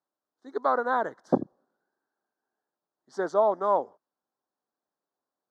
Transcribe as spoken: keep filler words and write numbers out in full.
Think about an addict. He says, oh, no.